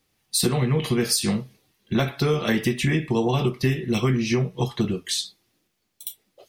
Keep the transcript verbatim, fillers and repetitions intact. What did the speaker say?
Selon une autre version, l'acteur a été tué pour avoir adopté la religion orthodoxe.